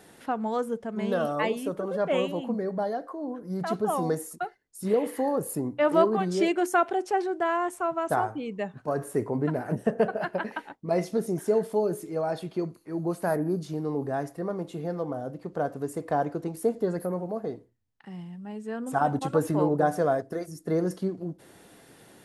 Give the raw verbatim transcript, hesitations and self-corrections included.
famoso também. Não, se Aí eu tô no tudo Japão, eu vou bem. comer o baiacu. E Tá tipo assim, bom. mas se eu fosse, Eu vou eu iria. contigo só para te ajudar a salvar a sua Tá, vida. pode ser, combinado. Mas, tipo assim, se eu fosse, eu acho que eu, eu gostaria de ir num lugar extremamente renomado, que o prato vai ser caro e que eu tenho certeza que eu não vou morrer. É, mas eu não Sabe? ponho mão Tipo no assim, num lugar, fogo. sei lá, três estrelas que o